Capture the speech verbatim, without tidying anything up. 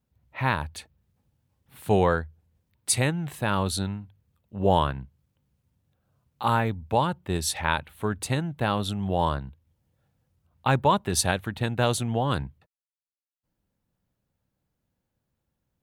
hat for ten thousand won. I bought this hat for ten thousand won. I bought this hat for ten thousand won.